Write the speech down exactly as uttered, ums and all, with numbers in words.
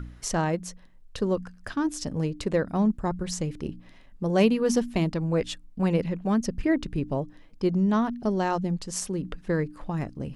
sides to look constantly to their own proper safety. Milady was a phantom which, when it had once appeared to people, did not allow them to sleep very quietly.